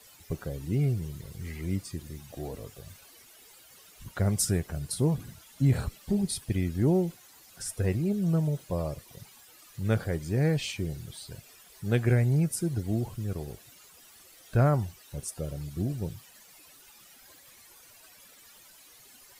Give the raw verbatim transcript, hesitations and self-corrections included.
поколениями жителей города. В конце концов, их путь привел к старинному парку, находящемуся на границе двух миров. Там, под старым дубом,